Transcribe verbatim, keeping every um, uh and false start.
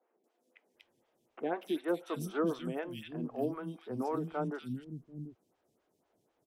Can't you just observe men and omens in order to understand?